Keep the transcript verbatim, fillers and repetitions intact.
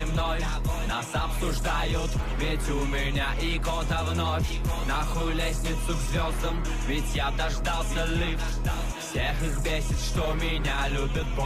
мной. Нас обсуждают, ведь у меня икота вновь. Нахуй лестницу к звездам, ведь я дождался лифт. Всех их бесит, что меня любят.